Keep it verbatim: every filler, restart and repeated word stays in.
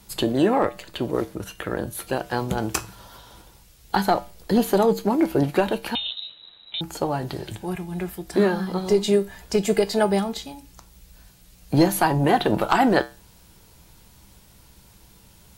to New York to work with Karinska, and then I thought, he said, oh, it's wonderful, you've got to come. And so I did. What a wonderful time. Yeah, uh, did you did you get to know Balanchine? Yes, I met him, but I met